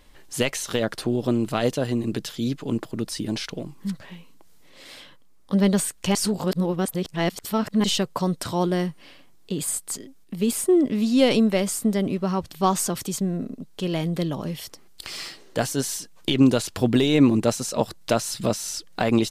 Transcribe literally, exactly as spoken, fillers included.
sechs Reaktoren weiterhin in Betrieb und produzieren Strom. Okay. Und wenn das Kernsuche nur was nicht fachmännischer Kontrolle ist, wissen wir im Westen denn überhaupt, was auf diesem Gelände läuft? Das ist eben das Problem und das ist auch das, was eigentlich